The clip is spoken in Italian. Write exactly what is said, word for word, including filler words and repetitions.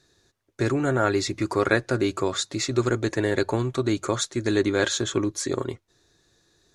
Per un'analisi più corretta dei costi si dovrebbe tenere conto dei costi delle diverse soluzioni.